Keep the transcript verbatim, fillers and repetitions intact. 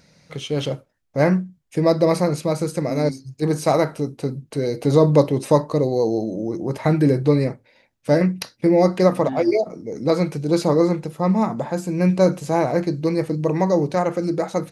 الشاشة. فاهم؟ في مادة مثلا اسمها سيستم مم. اناليسيس، دي بتساعدك ت- ت- ت- تظبط وتفكر و- و- وتهندل الدنيا. فاهم؟ في مواد كده فرعية مم. لازم تدرسها ولازم تفهمها، بحيث ان انت تسهل عليك الدنيا في البرمجة وتعرف ايه اللي بيحصل